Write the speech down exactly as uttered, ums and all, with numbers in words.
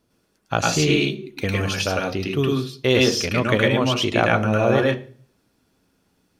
Así que nuestra actitud es que no queremos tirar nada de él.